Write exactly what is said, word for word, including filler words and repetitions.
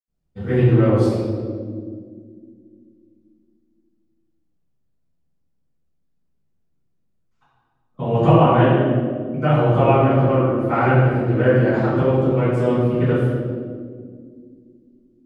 Depende do Elcio. هو طبعا ايوه. لا هو طبعا يعتبر في عالم الفيديوهات، يعني حتى والتر وايت ظهر فيه كده في